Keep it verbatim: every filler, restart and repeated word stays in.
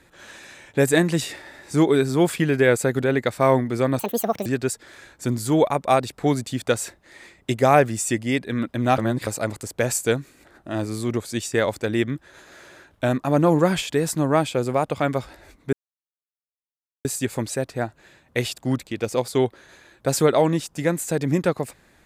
letztendlich so, so viele der Psychedelic-Erfahrungen, besonders das sind so abartig positiv, dass egal wie es dir geht, im, im Nachhinein ist das einfach das Beste. Also so durfte ich sehr oft erleben. Ähm, aber no rush, there is no rush. Also wart doch einfach, bis es dir vom Set her echt gut geht. Das auch so, dass du halt auch nicht die ganze Zeit im Hinterkopf